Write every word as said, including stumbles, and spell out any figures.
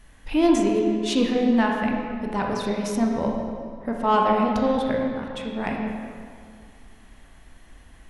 Pansy, she heard nothing, but that was very simple. Her father had told her not to write.